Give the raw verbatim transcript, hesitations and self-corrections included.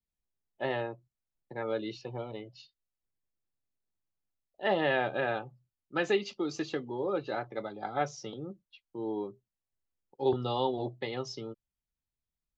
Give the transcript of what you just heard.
É, trabalhista realmente. É, é. Mas aí, tipo, você chegou já a trabalhar assim, tipo, ou não, ou pensa em.